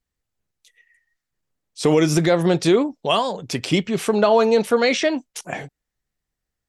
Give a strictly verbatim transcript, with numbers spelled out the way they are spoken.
So what does the government do? Well, to keep you from knowing information,